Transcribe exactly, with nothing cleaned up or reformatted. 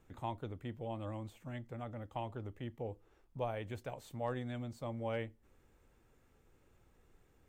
to conquer the people on their own strength. They're not going to conquer the people by just outsmarting them in some way.